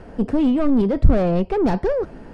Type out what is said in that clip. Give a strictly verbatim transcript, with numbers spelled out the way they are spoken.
你可以用你的腿干点更好。